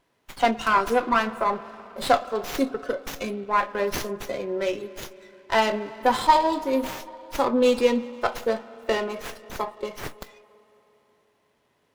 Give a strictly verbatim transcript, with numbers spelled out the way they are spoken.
ten pounds. I got mine from a shop called Supercuts in White Rose Centre in Leeds. Um, the hold is sort of medium, that's the firmest, softest.